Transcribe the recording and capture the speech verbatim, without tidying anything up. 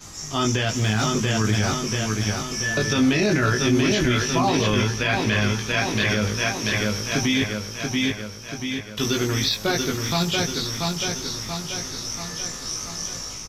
on that map, on that map, on that map, but the manner in which we follow that map, that map, that map, to be, to be, to be, to live in respect of context, context, context.